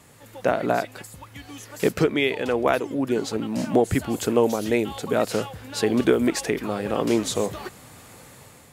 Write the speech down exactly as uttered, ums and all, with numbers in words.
that like it put me in a wider audience and more people to know my name, to be able to say, let me do a mixtape now, you know what I mean? So